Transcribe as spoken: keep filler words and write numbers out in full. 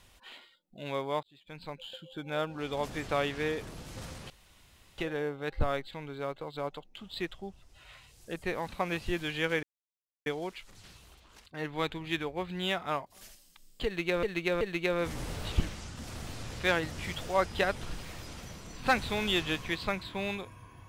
On va voir, suspense insoutenable, le drop est arrivé. Quelle va être la réaction de Zerator? Zerator, toutes ses troupes étaient en train d'essayer de gérer les roaches. Elles vont être obligées de revenir. Alors, quel dégât, quel dégât, quel dégât va faire? Il tue trois, quatre, cinq sondes, il a déjà tué cinq sondes.